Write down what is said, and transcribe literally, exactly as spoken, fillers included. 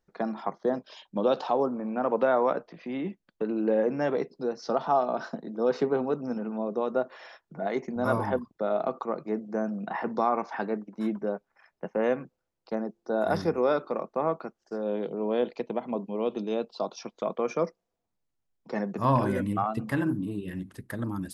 كان حرفيا الموضوع اتحول من ان انا بضيع وقت فيه ال- ان انا بقيت الصراحه اللي هو شبه مدمن الموضوع ده. بقيت ان انا اه. بحب اقرا جدا، احب اعرف حاجات جديده. انت فاهم؟ كانت اخر ايوه. روايه قراتها كانت روايه الكاتب احمد مراد اللي هي تسعتاشر تسعتاشر. كانت اه، يعني بتتكلم عن بتتكلم عن ايه؟ يعني بتتكلم عن